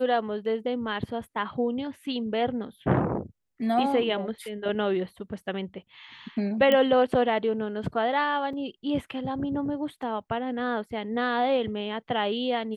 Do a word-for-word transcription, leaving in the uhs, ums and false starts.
duramos desde marzo hasta junio sin vernos y No, seguíamos mucho. siendo novios, supuestamente. Ujú. Pero los horarios no nos cuadraban y, y es que él a mí no me gustaba para nada, o sea, nada de él me atraía, ni